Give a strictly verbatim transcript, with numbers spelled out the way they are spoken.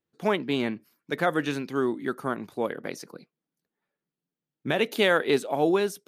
Point being, the coverage isn't through your current employer, basically. Medicare is always